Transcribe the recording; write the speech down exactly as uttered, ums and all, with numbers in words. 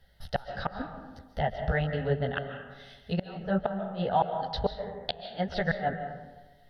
dot com. That's Brandy with an I. You can also follow me on Twitter and Instagram